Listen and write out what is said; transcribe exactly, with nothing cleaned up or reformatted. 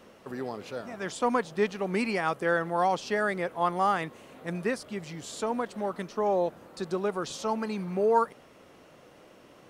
whatever you want to share. Yeah, there's so much digital media out there, and we're all sharing it online, and this gives you so much more control to deliver so many more